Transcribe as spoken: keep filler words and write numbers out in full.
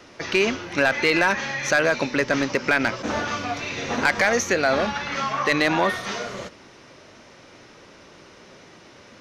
Que la tela salga completamente plana. Acá de este lado tenemos